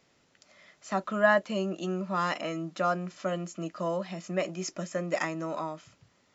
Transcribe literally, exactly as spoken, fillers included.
Sakura Teng Ying Hua and John Fearns Nicoll has Met This Person that I know of